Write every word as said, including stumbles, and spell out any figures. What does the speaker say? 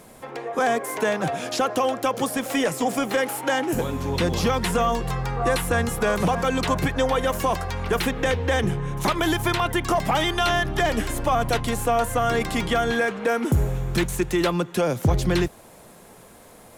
Wax then, shut out a pussy face, who fi vex then? The drugs out, you sense them. Back a look up pitney while you fuck, you fit dead then. Family fi matic up, I in the end then. Spartacus sauce and kick and leg them. Big city, I'm a turf, watch me lift.